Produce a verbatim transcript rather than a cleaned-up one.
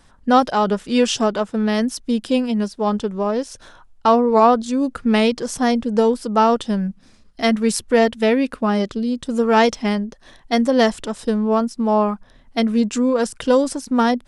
Not out of earshot of a man speaking in his wonted voice, our raw Duke made a sign to those about him, and we spread very quietly to the right hand and the left of him once more, and we drew as close as might